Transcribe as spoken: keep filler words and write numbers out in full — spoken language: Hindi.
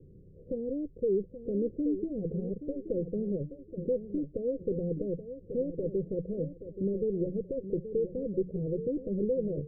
सारा छूट कमीशन के आधार पर चलता है, जिसकी तय शुदा दर छह प्रतिशत है, मगर यह तो सिक्के का दिखावटी पहलू है।